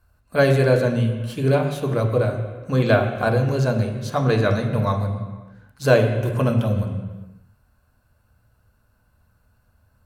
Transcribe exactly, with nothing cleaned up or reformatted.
रायजो-राजानि खिग्रा-हासुग्राफोरा मैला आरो मोजाङै सामलायजानाय नङामोन, जाय दुखुनांथावमोन।